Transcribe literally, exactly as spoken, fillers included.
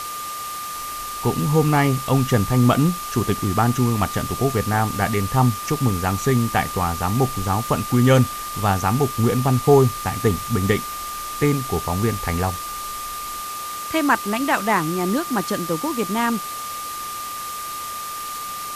Cũng hôm nay, ông Trần Thanh Mẫn, Chủ tịch Ủy ban Trung ương Mặt trận Tổ quốc Việt Nam đã đến thăm chúc mừng Giáng sinh tại Tòa Giám mục Giáo phận Quy Nhơn và Giám mục Nguyễn Văn Khôi tại tỉnh Bình Định. Tin của phóng viên Thành Long. Thay mặt lãnh đạo Đảng, Nhà nước Mặt trận Tổ quốc Việt Nam,